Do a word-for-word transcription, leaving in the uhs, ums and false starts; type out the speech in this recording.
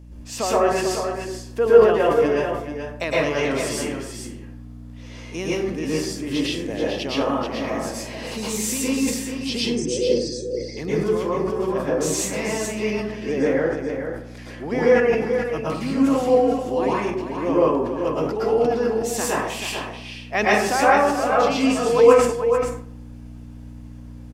Sardis, Sardis, Philadelphia, and Laodicea. In this vision that John has, he sees Jesus in the throne room of heaven, standing there, there, wearing a beautiful white robe, a golden sash, and the sound of Jesus' voice